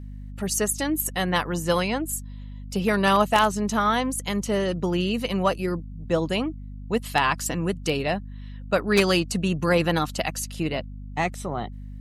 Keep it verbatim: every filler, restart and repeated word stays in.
persistence and that resilience to hear no a thousand times and to believe in what you're building with facts and with data, but really to be brave enough to execute it. Excellent.